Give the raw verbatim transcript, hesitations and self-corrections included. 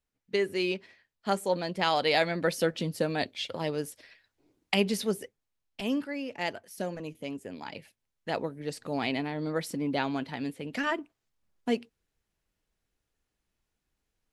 busy hustle mentality. I remember searching so much. I was, I just was angry at so many things in life that were just going. And I remember sitting down one time and saying, God, like,